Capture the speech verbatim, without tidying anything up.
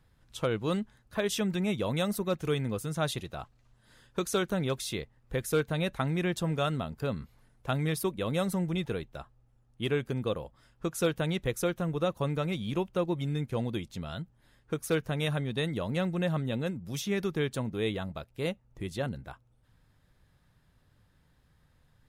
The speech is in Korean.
철분, 칼슘 등의 영양소가 들어있는 것은 사실이다. 흑설탕 역시 백설탕에 당밀을 첨가한 만큼 당밀 속 영양성분이 들어있다. 이를 근거로 흑설탕이 백설탕보다 건강에 이롭다고 믿는 경우도 있지만 흑설탕에 함유된 영양분의 함량은 무시해도 될 정도의 양밖에 되지 않는다.